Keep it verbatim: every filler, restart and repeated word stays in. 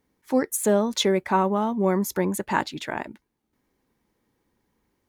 Fort Sill, Chiricahua, Warm Springs Apache Tribe.